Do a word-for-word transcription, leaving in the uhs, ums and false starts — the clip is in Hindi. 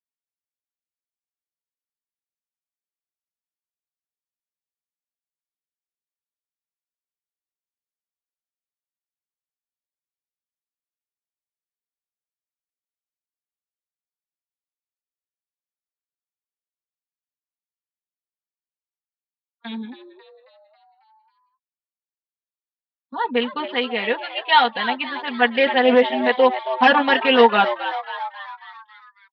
हुँ, हुँ। हाँ, बिल्कुल सही कह रहे हो क्योंकि क्या होता है ना कि जैसे बर्थडे सेलिब्रेशन में तो हर उम्र के लोग आते हैं।